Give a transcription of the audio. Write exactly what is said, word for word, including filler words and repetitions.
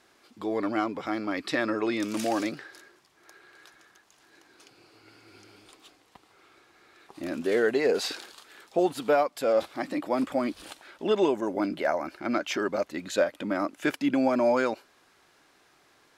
going around behind my tent early in the morning. And there it is. Holds about, uh, I think, one point, a little over one gallon. I'm not sure about the exact amount. fifty to one oil.